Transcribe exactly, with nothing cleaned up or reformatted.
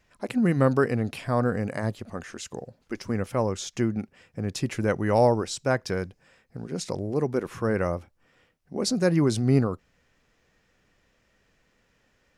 I can remember an encounter in acupuncture school between a fellow student and a teacher that we all respected and were just a little bit afraid of. It wasn't that he was mean or